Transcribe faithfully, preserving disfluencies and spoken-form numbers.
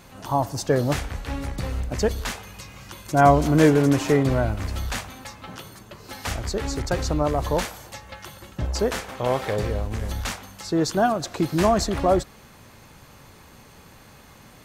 half the steering wheel. That's it. Now manoeuvre the machine around. That's it. So take some of that luck off. That's it. Oh, okay, yeah. yeah. See us now, it's keep nice and close.